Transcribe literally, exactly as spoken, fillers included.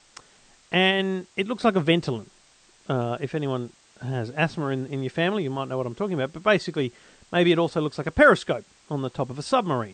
And it looks like a Ventolin. Uh, if anyone has asthma in, in your family, you might know what I'm talking about. But basically, maybe it also looks like a periscope on the top of a submarine.